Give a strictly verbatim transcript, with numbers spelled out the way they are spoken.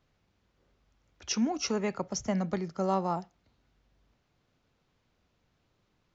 почему у человека постоянно болит голова